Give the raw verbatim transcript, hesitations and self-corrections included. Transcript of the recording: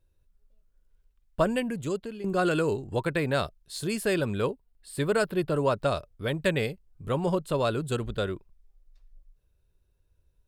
పన్నెండు జ్యోతిర్లింగాలలో ఒకటైన శ్రీశైలంలో శివరాత్రి తరువాత వెంటనే బ్రహ్మోత్సవాలు జరుపుతారు.